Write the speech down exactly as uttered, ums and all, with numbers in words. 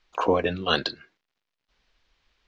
Croydon, London.